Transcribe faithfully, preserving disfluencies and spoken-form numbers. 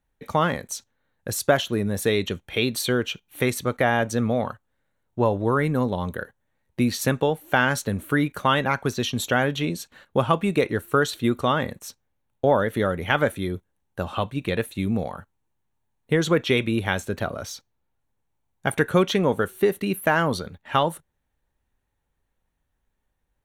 clients, especially in this age of paid search, Facebook ads, and more. Well, worry no longer. These simple, fast, and free client acquisition strategies will help you get your first few clients. Or if you already have a few, they'll help you get a few more. Here's what J B has to tell us. After coaching over fifty thousand health,